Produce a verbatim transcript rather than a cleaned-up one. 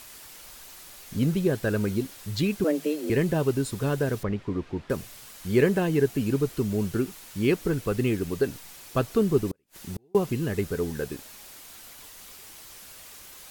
India தலைமையில் G twenty இரண்டாவது சுகாதார பணிக்குழு கூட்டம் இரண்டாயிரத்து இருபத்து மூன்று ஏப்ரல் பதினேழு முதல் பத்தொன்பது வரை கோவாவில் நடைபெறவுள்ளது.